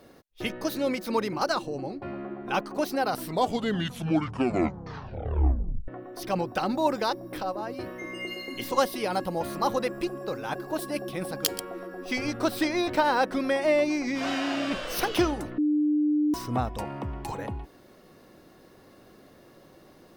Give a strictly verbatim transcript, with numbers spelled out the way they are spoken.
引っ越しの見積もりまだ訪問？楽越しならスマホで見積もりかな。しかも段ボールがかわいい。忙しいあなたもスマホでピッと楽越しで検索。引っ越し革命サンキュー。スマートこれ